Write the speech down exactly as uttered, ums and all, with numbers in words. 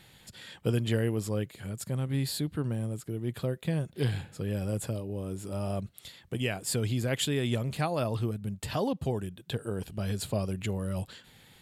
But then Jerry was like, that's going to be Superman. That's going to be Clark Kent. So, yeah, that's how it was. Um, but, yeah, so he's actually a young Kal-El who had been teleported to Earth by his father, Jor-El,